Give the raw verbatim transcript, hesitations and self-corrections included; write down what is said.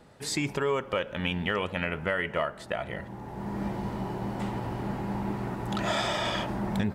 See through it, but I mean, you're looking at a very dark stout here. And